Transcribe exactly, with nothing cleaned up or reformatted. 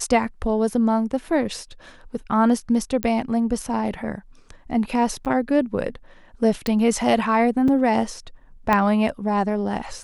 Stackpole was among the first, with honest Mister Bantling beside her, and Caspar Goodwood, lifting his head higher than the rest, bowing it rather less.